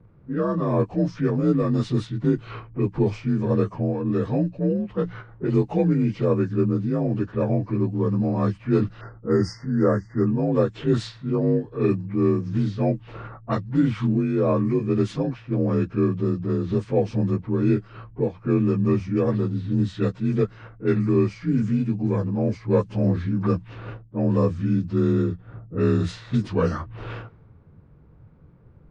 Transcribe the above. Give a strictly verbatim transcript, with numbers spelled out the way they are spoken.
Yann a confirmé la nécessité de poursuivre les, les rencontres et de communiquer avec les médias en déclarant que le gouvernement actuel suit actuellement la question de visant à déjouer, à lever les sanctions et que de, des efforts sont déployés pour que les mesures, les initiatives et le suivi du gouvernement soient tangibles dans la vie des euh, citoyens.